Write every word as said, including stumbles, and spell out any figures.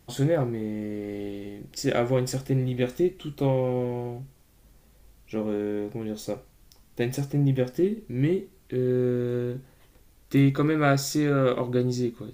Pensionnaire, mais c'est avoir une certaine liberté tout en. Genre, euh, comment dire ça? T'as une certaine liberté, mais euh, t'es quand même assez euh, organisé, quoi.